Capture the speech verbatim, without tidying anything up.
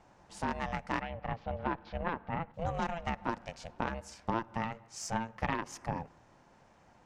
Persoanele care intră sunt vaccinate, numărul de participanți poate să crească.